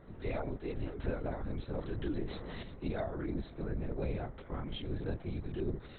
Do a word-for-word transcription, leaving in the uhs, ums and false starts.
down with it and to allow himself to do this. He already was feeling that way. I promise you, there's nothing you can do.